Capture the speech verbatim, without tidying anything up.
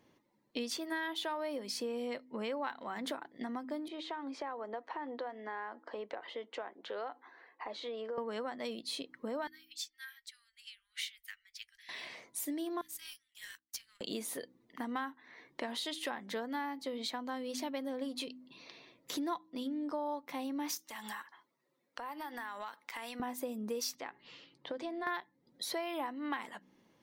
语气呢稍微有些委婉婉转，那么根据上下文的判断呢，可以表示转折，还是一个委婉的语气。委婉的语气呢，就例如是咱们这个すみません呀这个意思。那么表示转折呢，就是相当于下边的例句。昨日リンゴを買いましたが、バナナは買いませんでした。昨天呢，虽然买了